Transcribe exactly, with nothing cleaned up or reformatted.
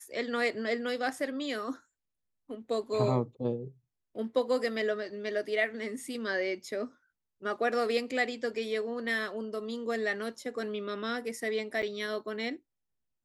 él no, él no iba a ser mío. Un poco, ah, okay. un poco que me lo, me lo tiraron encima, de hecho. Me acuerdo bien clarito que llegó una, un domingo en la noche con mi mamá que se había encariñado con él